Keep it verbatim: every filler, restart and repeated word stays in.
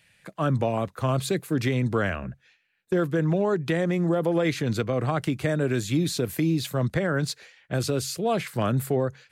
I'm Bob Komsic for Jane Brown. There have been more damning revelations about Hockey Canada's use of fees from parents as a slush fund for